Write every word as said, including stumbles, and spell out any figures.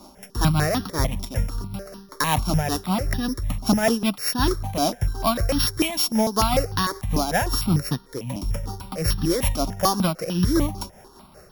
हमारा कार्यक्रम। आप हमारा कार्यक्रम हमारी वेबसाइट पर और S B S mobile app द्वारा सुन सकते हैं। S B S dot com dot A you